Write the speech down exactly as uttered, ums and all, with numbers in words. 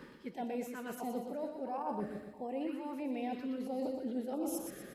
que também estava sendo procurado por envolvimento nos, nos homicídios.